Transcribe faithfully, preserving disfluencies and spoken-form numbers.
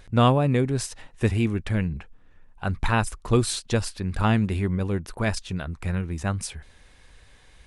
Now I noticed that he returned, and passed close just in time to hear Millard's question and Kennedy's answer.